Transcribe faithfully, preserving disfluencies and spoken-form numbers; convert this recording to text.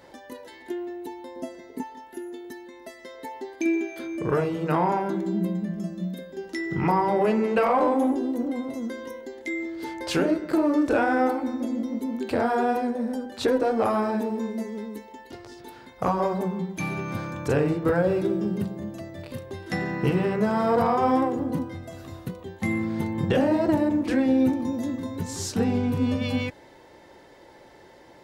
Rain on my window, trickle down, capture the light of daybreak, in and out of dead end dreams, sleep.